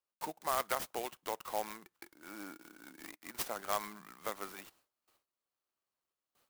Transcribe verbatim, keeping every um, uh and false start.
guck mal, dustbolt Punkt com, äh, Instagram, was weiß ich.